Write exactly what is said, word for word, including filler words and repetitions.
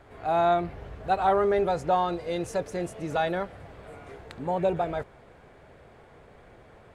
Um, that Ironman was done in Substance Designer, modeled by my